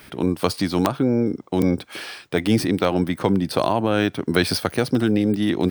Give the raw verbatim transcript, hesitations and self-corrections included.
und was die so machen. Und da ging es eben darum, wie kommen die zur Arbeit, welches Verkehrsmittel nehmen die. Und